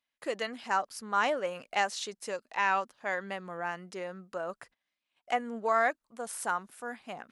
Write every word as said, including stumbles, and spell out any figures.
couldn't help smiling as she took out her memorandum book and worked the sum for him.